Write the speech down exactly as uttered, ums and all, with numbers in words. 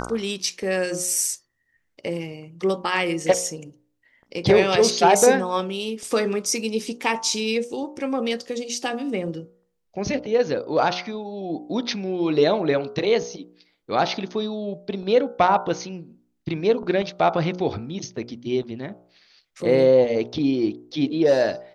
políticas é, globais, É assim. que Então, eu, eu que eu acho que esse saiba, nome foi muito significativo para o momento que a gente está vivendo. com certeza. Eu acho que o último Leão, Leão treze, eu acho que ele foi o primeiro papa, assim, primeiro grande papa reformista que teve, né? Foi. É, que queria